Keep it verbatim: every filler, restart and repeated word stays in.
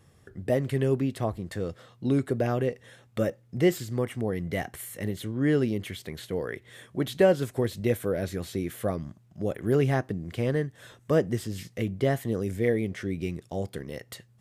Ben Kenobi talking to Luke about it, but this is much more in-depth, and it's a really interesting story, which does, of course, differ, as you'll see, from what really happened in canon, but this is a definitely very intriguing alternate